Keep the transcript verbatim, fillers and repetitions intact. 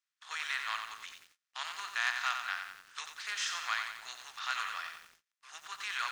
হইলে নরপতি। অন্ধ দেখা আপনার দুঃখের সময় কভু ভালো লয়। ভূপতি